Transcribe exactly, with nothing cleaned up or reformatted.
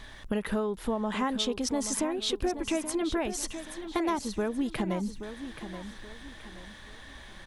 When a cold, formal handshake is necessary, she perpetrates an embrace, and that is where we come in.